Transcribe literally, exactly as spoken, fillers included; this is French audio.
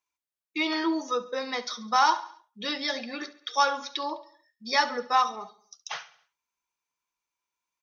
Une louve peut mettre bas deux virgule trois louveteaux viables par an.